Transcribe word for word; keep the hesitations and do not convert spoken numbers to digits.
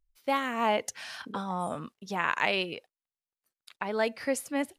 that. Um, yeah, I I like Christmas.